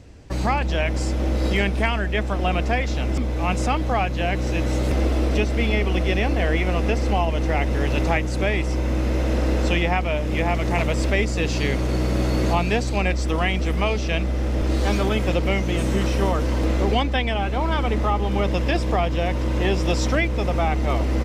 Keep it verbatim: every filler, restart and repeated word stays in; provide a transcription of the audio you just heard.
Projects, you encounter different limitations. On some projects, it's just being able to get in there, even with this small of a tractor, is a tight space. So you have a you have a kind of a space issue. On this one, it's the range of motion and the length of the boom being too short. But one thing that I don't have any problem with at this project is the strength of the backhoe.